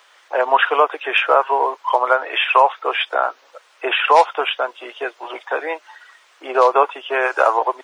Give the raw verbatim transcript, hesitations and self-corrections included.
مشکلات کشور رو کاملا اشراف داشتن اشراف داشتن که یکی از بزرگترین ایراداتی که در واقع